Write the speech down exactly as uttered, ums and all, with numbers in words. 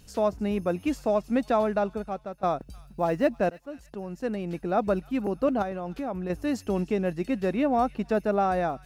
Sauce नहीं बल्कि sauce में चावल डालकर खाता था। वाइजैक दरअसल स्टोन से नहीं निकला बल्कि वो तो डायनॉन्ग के हमले से स्टोन की एनर्जी के जरिए वहाँ खींचा चला आया।